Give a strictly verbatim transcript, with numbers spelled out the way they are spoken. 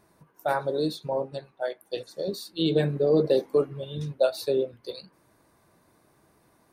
Families more than typefaces, even though they could mean the same thing.